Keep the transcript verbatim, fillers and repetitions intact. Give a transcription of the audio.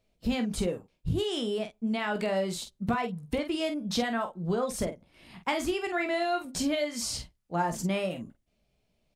him to. He now goes by Vivian Jenna Wilson and has even removed his last name.